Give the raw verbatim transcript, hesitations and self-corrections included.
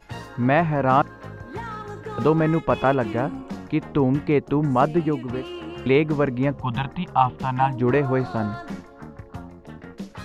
ਮੈਂ ਹੈਰਾਨ ਜਦੋਂ ਮੈਨੂੰ ਪਤਾ ਲੱਗਾ ਕਿ ਧੂਮਕੇਤੂ ਮੱਧ ਯੁੱਗ ਵਿੱਚ ਪਲੇਗ ਵਰਗੀਆਂ ਕੁਦਰਤੀ ਆਫ਼ਤਾਂ ਨਾਲ ਜੁੜੇ ਹੋਏ ਸਨ।